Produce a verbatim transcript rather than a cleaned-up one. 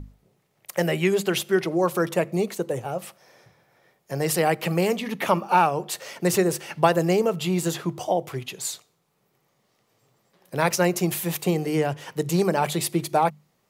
And they use their spiritual warfare techniques that they have. And they say, I command you to come out. And they say this, by the name of Jesus who Paul preaches. In Acts nineteen fifteen, the, uh, the demon actually speaks back.